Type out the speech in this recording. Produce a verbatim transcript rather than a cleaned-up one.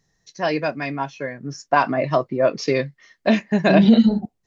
to tell you about my mushrooms. That might help you out too.